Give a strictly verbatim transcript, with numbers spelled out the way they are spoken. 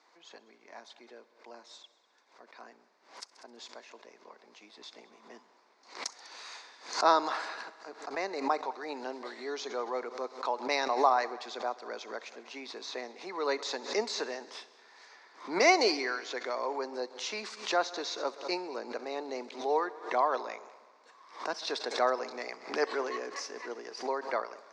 And we ask you to bless our time on this special day, Lord. In Jesus' name, amen. Um, a man named Michael Green a number of years ago wrote a book called Man Alive, which is about the resurrection of Jesus. And he relates an incident many years ago when the Chief Justice of England, a man named Lord Darling, that's just a darling name. It really is. It really is. Lord Darling.